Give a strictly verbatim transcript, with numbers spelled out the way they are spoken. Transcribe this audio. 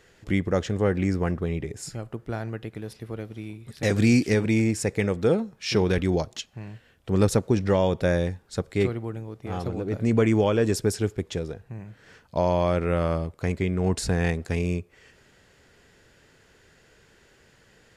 pre-production for at least one hundred twenty days. You have to plan meticulously for every every every second of the show that you watch. Hmm. तो मतलब सब कुछ draw होता है, सबके storyboarding होती है, मतलब इतनी बड़ी वॉल है जिसपे सिर्फ पिक्चर्स हैं hmm. और uh, कहीं कहीं नोट्स हैं, कहीं